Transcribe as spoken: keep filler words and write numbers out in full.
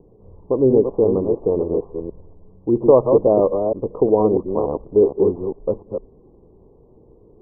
Let me make sure I'm understanding this. We talked about uh, the Kewaunee plant that was a